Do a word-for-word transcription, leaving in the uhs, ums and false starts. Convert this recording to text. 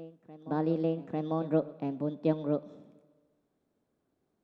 Bali Lane, Cremon Road and Boon Tiong Road.